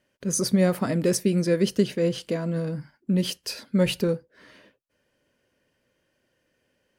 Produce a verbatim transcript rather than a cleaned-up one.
Das ist mir vor allem deswegen sehr wichtig, weil ich gerne nicht möchte,